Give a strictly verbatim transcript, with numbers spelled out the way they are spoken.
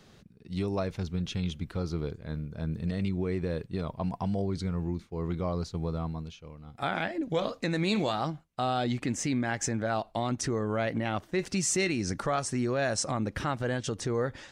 your life has been changed because of it, and and in any way that, you know, I'm I'm always going to root for, regardless of whether I'm on the show or not. All right. Well, in the meanwhile, uh, you can see Max and Val on tour right now. fifty cities across the U S on the Confidential tour.